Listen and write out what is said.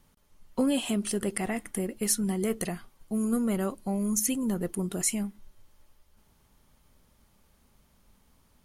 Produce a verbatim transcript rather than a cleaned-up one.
Un ejemplo de carácter es una letra, un número o un signo de puntuación.